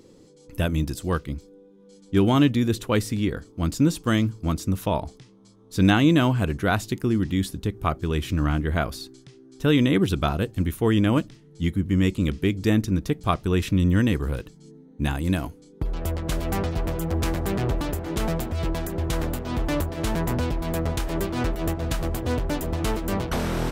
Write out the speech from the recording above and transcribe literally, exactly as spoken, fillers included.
That means it's working. You'll want to do this twice a year, once in the spring, once in the fall. So now you know how to drastically reduce the tick population around your house. Tell your neighbors about it, and before you know it, you could be making a big dent in the tick population in your neighborhood. Now you know.